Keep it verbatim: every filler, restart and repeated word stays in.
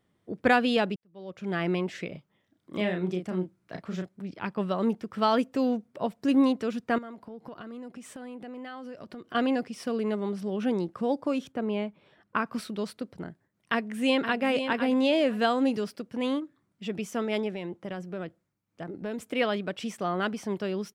upraví, aby to bolo čo najmenšie. Neviem, kde tam akože, ako veľmi tú kvalitu ovplyvní to, že tam mám koľko aminokyselín. Tam je naozaj o tom aminokyselinovom zložení. Koľko ich tam je, ako sú dostupné. Ak zjem, ak, ak, aj, ak aj nie je veľmi dostupný, že by som, ja neviem, teraz budem, mať, tam, budem strieľať iba čísla, ale aby som to ilustrovala.